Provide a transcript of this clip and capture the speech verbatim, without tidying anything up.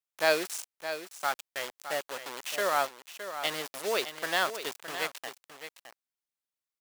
Those, those, Socrates said what he was sure of, and his voice pronounced his conviction.